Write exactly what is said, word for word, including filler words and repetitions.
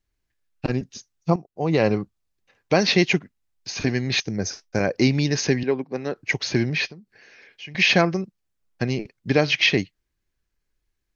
Hani tam o yani. Ben şey çok sevinmiştim mesela. Amy ile sevgili olduklarına çok sevinmiştim. Çünkü Sheldon hani birazcık şey,